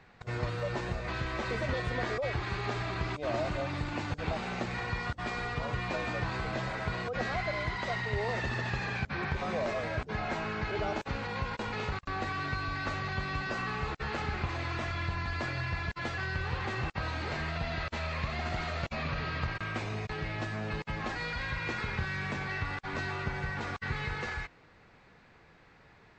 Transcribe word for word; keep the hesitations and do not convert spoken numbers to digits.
Is it maximum reward? Yeah, that's the maximum. For the higher it's not reward. Yeah, yeah. Without